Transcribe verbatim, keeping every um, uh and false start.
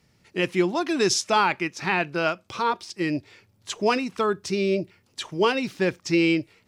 And if you look at this stock, it's had uh, pops in twenty thirteen, twenty fifteen,